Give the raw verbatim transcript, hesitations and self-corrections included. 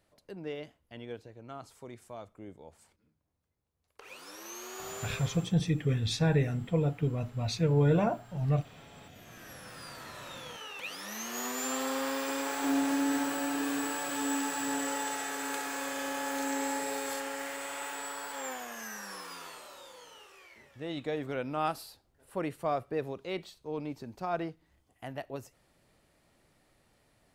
in there, and you're going to take a nice forty-five groove off. Jasotzen zituen sare antolatu bat bazegoela onartu. There you go, you've got a nice forty-five beveled edge, all neat and tidy, and that was